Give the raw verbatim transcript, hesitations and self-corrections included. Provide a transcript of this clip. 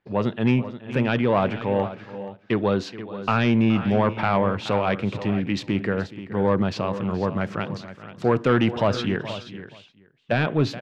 It wasn't anything ideological. It was, I need more power so I can continue to be speaker, reward myself and reward my friends for thirty plus years. That was